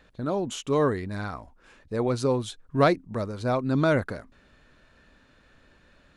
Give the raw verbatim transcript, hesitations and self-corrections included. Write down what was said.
It's an old story now. There was those Wright brothers out in America.